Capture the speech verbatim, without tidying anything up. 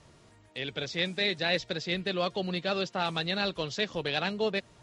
El presidente, ya es presidente, lo ha comunicado esta mañana al Consejo. Begarango de